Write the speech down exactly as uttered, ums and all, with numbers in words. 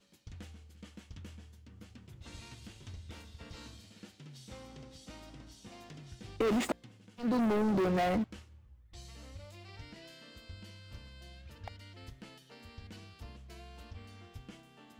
Eles estão do mundo, né?